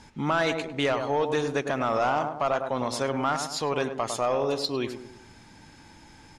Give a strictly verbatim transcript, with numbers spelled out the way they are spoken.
Mike viajó desde Canadá para conocer más sobre el pasado de su difunto.